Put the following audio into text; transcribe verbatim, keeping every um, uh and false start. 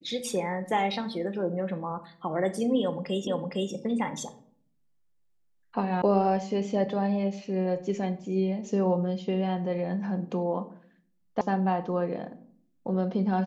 之前在上学的时候有没有什么好玩的经历？我们可以一起，我们可以一起分享一下。好呀，我学习的专业是计算机，所以我们学院的人很多，三百多人。我们平常